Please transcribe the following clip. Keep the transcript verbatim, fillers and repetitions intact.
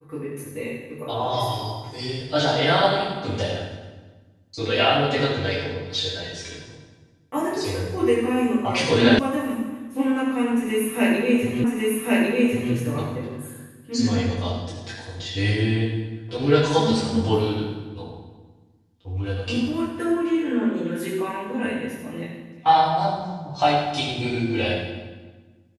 特別で良かったですよ。ああ、ええあ、じゃあエアードロップみたいな。その、いや、あんまでかくないかもしれないですけど。あ、でも結その、構でかいのあ、かな。結構でかい。まあでも、そんな感じです。はい、イメージと、うん、はい、イメージとしては合っあ、てます。うん。妻今があってって感じ。へえ。どんぐらいかかったんですか、登るの？どんぐらいの距離？登って降りるのによじかんぐらいですかね。ああ、まあまあまあ、ハイキングぐらい。